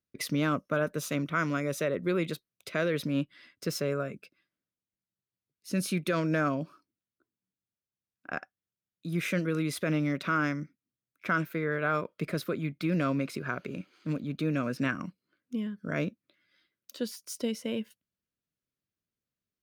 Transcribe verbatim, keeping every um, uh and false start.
freaks me out, but at the same time, like I said, it really just tethers me to say, like, since you don't know, uh, you shouldn't really be spending your time trying to figure it out, because what you do know makes you happy, and what you do know is now. Yeah. Right? Just stay safe.